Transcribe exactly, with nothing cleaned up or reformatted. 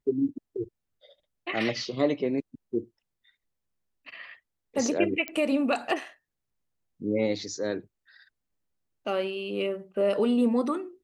همشيها لك ان انت. خليك اسالي. انت الكريم بقى. ماشي اسالي. طيب قولي مدن